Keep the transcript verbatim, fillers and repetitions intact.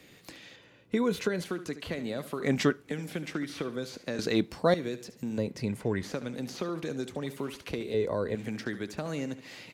He was transferred to Kenya for infantry service as a private in nineteen forty-seven and served in the twenty-first K A R Infantry Battalion